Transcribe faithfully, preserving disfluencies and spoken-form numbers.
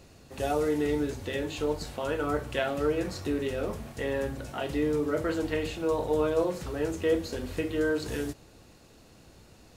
Gallery name is Dan Schultz Fine Art Gallery and Studio, and I do representational oils, landscapes, and figures and